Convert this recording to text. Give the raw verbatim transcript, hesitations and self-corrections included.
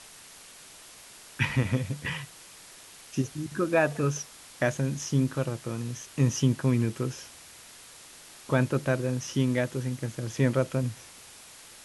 Si cinco gatos cazan cinco ratones en cinco minutos, ¿cuánto tardan cien gatos en cazar cien ratones?